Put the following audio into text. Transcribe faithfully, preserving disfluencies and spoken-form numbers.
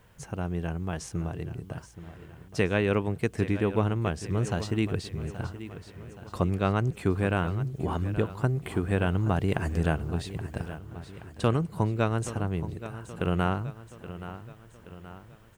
사람이라는 말씀 말입니다. 제가 여러분께 드리려고 하는 말씀은 사실 이것입니다. 건강한 교회란 완벽한 교회라는 말이 아니라는 것입니다. 저는 건강한 사람입니다. 그러나